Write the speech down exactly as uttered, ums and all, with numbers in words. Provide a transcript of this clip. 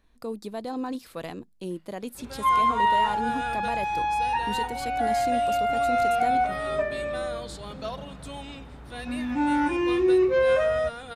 Divadel malých forem i tradicí českého literárního kabaretu. Můžete však našim posluchačům představit